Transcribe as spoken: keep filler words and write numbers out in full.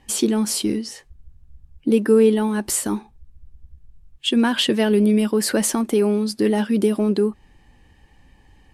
silencieuse, les goélands absents. Je marche vers le numéro soixante et onze de la rue des Rondeaux.